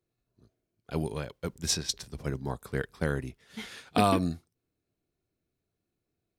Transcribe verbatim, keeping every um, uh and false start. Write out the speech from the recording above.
I will, I, this is to the point of more clear clarity. Um,